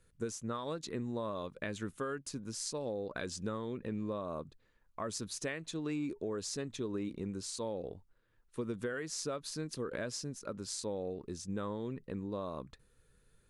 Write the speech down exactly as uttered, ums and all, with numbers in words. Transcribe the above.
Thus knowledge and love, as referred to the soul as known and loved, are substantially or essentially in the soul, for the very substance or essence of the soul is known and loved.